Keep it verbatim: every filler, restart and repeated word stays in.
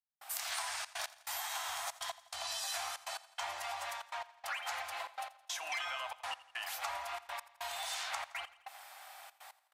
勝利ならば